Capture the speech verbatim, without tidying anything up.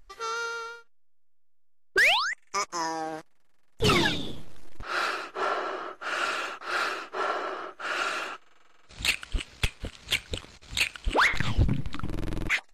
Uh-oh.